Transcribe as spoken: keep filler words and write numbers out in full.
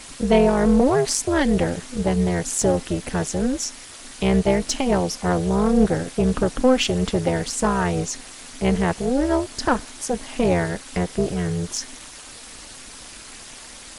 They are more slender than their silky cousins, and their tails are longer in proportion to their size and have little tufts of hair at the ends.